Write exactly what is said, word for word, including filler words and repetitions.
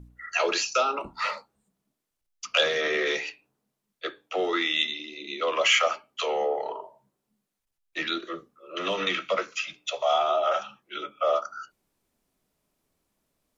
Auristano, e, e poi ho lasciato il, non il partito, ma il,